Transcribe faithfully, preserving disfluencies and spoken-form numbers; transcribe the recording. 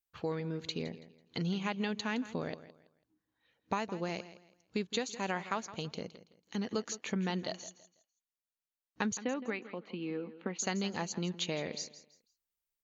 before we moved here, and he had no time for it. By the way, we've just had our house painted, and it looks tremendous. I'm so grateful to you for sending us new chairs.